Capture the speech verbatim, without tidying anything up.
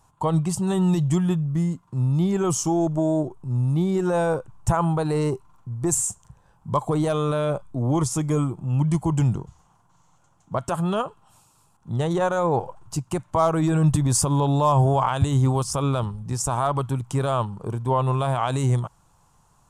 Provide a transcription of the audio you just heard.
kon gis nañ ne jullit bi nii la sooboo nii la tàmbalee bés ba ko yàlla wërsëgal mu di ko dund ba tax na ña yaroo ci keppaaru yonent bi sallallahu alayhi wa sallam di sahabatul kiram ridwanullahi alayhim